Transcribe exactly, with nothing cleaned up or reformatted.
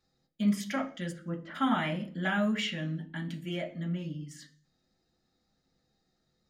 Instructors were Thai, Laotian and Vietnamese.